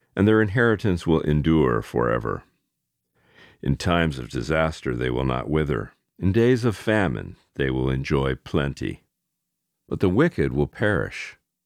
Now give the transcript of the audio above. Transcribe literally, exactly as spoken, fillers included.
and their inheritance will endure forever. In times of disaster they will not wither. In days of famine they will enjoy plenty. But the wicked will perish.